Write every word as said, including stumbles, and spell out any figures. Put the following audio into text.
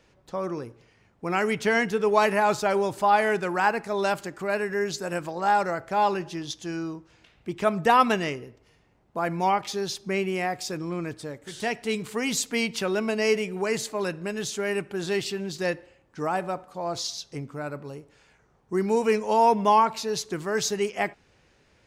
Totally. When I return to the White House, I will fire the radical left accreditors that have allowed our colleges to become dominated by Marxists, maniacs, and lunatics. Protecting free speech, eliminating wasteful administrative positions that drive up costs incredibly, removing all Marxist diversity,